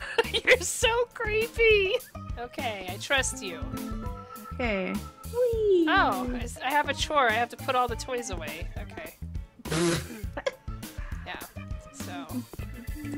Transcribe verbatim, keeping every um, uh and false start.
You're so creepy. Okay, I trust you. Okay. Whee. Oh, I have a chore. I have to put all the toys away. Okay. Yeah. So.